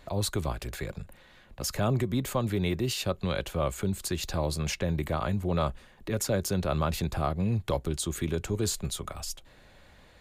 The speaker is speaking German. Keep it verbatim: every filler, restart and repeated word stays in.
ausgeweitet werden. Das Kerngebiet von Venedig hat nur etwa fünfzigtausend ständige Einwohner. Derzeit sind an manchen Tagen doppelt so viele Touristen zu Gast.